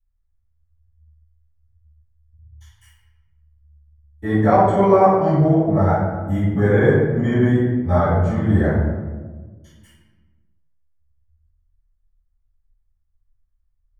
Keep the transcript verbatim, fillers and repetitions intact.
Ị gatụla mbụ na ikpere mmiri na Julia?